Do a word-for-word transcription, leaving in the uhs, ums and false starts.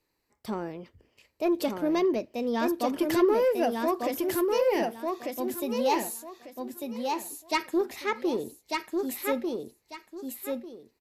tone. Then Jack tone. remembered. Then he asked then Bob Jack to come over. For Christmas to come over. For Christmas Bob said yes. Bob said yes. Jack looked happy. Jack looked happy. Jack looked happy.